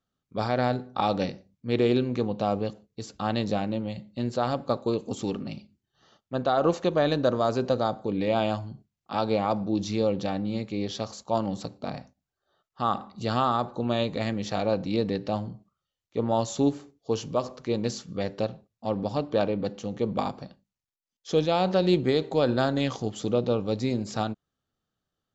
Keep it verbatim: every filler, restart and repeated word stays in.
बहरहाल आ गए। मेरे इल्म के मुताबिक इस आने जाने में इन साहब का कोई कसूर नहीं। मैं तारुफ के पहले दरवाजे तक आपको ले आया हूँ। आगे आप बूझिए और जानिए कि ये शख्स कौन हो सकता है। हाँ, यहाँ आपको मैं एक अहम इशारा दिए देता हूँ कि मौसूफ खुशबख्त के निस्फ बेहतर और बहुत प्यारे बच्चों के बाप हैं। शुजाअत अली बेग को अल्लाह ने खूबसूरत और वजी इंसान